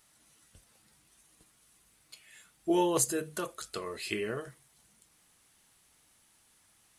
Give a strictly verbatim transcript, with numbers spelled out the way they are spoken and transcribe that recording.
Was the Doctor here?